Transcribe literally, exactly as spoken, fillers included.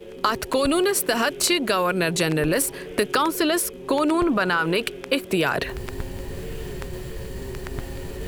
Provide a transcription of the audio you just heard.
اتھ قونوٗنس تحت چھِ گورنر جنرلس تہٕ کونسلس قونوٗن بناونٕکۍ اختیار۔